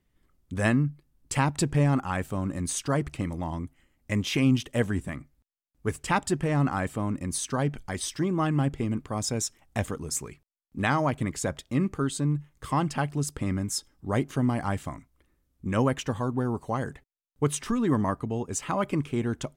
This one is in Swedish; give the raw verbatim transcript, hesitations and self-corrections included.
Then, Tap to Pay on iPhone and Stripe came along and changed everything. With Tap to Pay on iPhone and Stripe, I streamlined my payment process effortlessly. Now I can accept in-person, contactless payments right from my iPhone. No extra hardware required. What's truly remarkable is how I can cater to